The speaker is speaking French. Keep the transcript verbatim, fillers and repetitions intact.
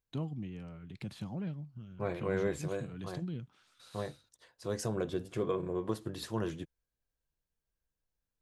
Thor, mais euh, les quatre fers en l'air, hein. Euh, Ouais, ouais, ouais, c'est Pyrogen F, vrai. euh, laisse Ouais, tomber, hein. ouais. C'est vrai que ça, on me l'a déjà dit. Tu vois, bah, ma boss me le dit souvent. Là, je lui dis